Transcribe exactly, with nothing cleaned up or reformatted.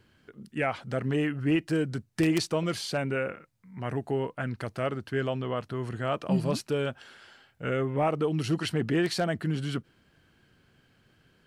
Ja, daarmee weten de tegenstanders, zijn de Marokko en Qatar, de twee landen waar het over gaat, alvast uh, uh, waar de onderzoekers mee bezig zijn en kunnen ze dus op